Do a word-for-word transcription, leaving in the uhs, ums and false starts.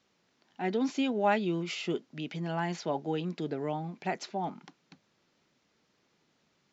I don't see why you should be penalised for going to the wrong platform